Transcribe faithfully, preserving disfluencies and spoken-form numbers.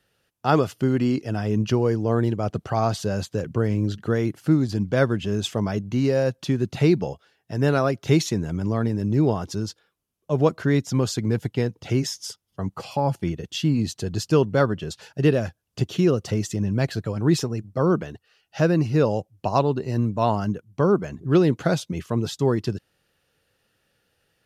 I'm a foodie and I enjoy learning about the process that brings great foods and beverages from idea to the table. And then I like tasting them and learning the nuances of what creates the most significant tastes, from coffee to cheese to distilled beverages. I did a tequila tasting in Mexico, and recently bourbon. Heaven Hill bottled in bond bourbon really impressed me from the story to the